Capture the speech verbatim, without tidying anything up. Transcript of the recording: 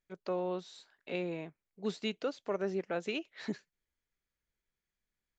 ciertos eh, gustitos, por decirlo así.